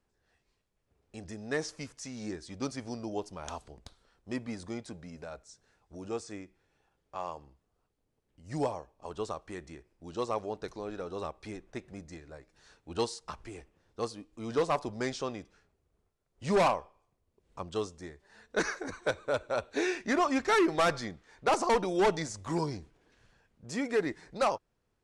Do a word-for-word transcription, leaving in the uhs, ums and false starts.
in the next fifty years, you don't even know what might happen. Maybe it's going to be that we'll just say, um, you are, I'll just appear there. We'll just have one technology that will just appear, take me there. Like, we'll just appear. Just, you just have to mention it. You are. I'm just there. You know, you can't imagine. That's how the world is growing. Do you get it? Now,